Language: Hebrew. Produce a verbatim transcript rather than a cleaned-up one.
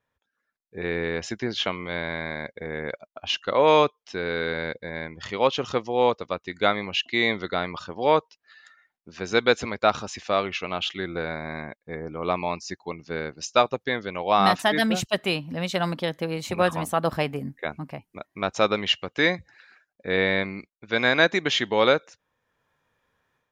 עשיתי שם השקעות, מחירות של חברות, עבדתי גם עם משקיעים וגם עם החברות, וזה בעצם הייתה החשיפה הראשונה שלי לעולם ההון סיכון וסטארט-אפים, ונורא אהבתי את זה. מהצד המשפטי, למי שלא מכיר, שיבולת זה משרד עורכי דין. כן, מהצד המשפטי, ונהניתי בשיבולת,